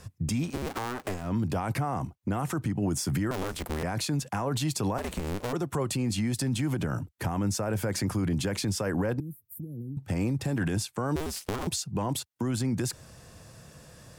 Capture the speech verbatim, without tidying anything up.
D E R M dot com. Not for people with severe allergic reactions, allergies to lidocaine, or the proteins used in Juvederm. Common side effects include injection site redness, swelling, pain, tenderness, firmness, lumps, bumps, bruising, discomfort.